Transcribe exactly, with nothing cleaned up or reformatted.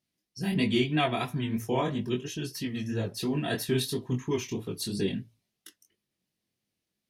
Seine Gegner warfen ihm vor, die britische Zivilisation als höchste Kulturstufe zu sehen.